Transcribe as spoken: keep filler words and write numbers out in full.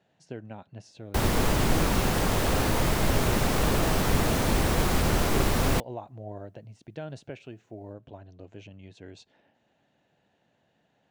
they're not necessarily a lot more that needs to be done, especially for blind and low vision users.